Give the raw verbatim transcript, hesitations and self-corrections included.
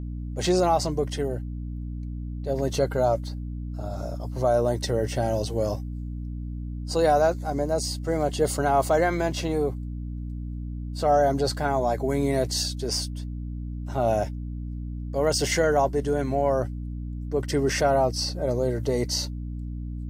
But she's an awesome booktuber. Definitely check her out. Uh, I'll provide a link to her channel as well. So yeah, that I mean that's pretty much it for now. If I didn't mention you, sorry, I'm just kind of like winging it. Just, uh, but rest assured, I'll be doing more booktuber shoutouts at a later date.